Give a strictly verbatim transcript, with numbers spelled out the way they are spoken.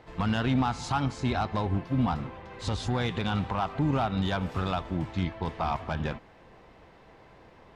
menerima sanksi atau hukuman sesuai dengan peraturan yang berlaku di Kota Banjar.